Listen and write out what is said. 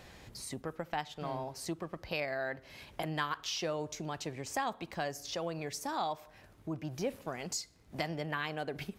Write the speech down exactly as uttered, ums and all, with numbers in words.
super professional, mm. super prepared, and not show too much of yourself, because showing yourself would be different than the nine other people